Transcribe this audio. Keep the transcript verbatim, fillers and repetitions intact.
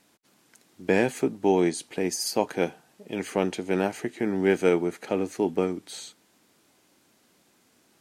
Barefoot boys play soccer in front of an African river with colorful boats.